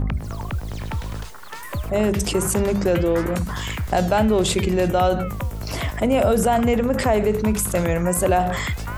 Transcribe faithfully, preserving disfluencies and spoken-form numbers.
Evet, kesinlikle doğru. Yani ben de o şekilde daha hani özenlerimi kaybetmek istemiyorum. Mesela